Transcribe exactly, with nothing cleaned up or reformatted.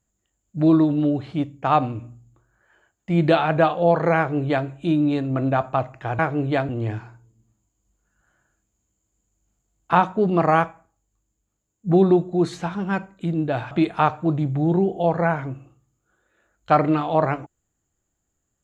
bulumu hitam. Tidak ada orang yang ingin mendapatkan yangnya. Aku merak, buluku sangat indah, tapi aku diburu orang karena orang